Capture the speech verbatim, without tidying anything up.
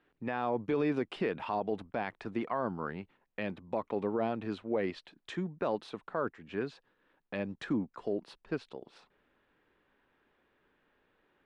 Now Billy the Kid hobbled back to the armory and buckled around his waist two belts of cartridges and two Colt's pistols.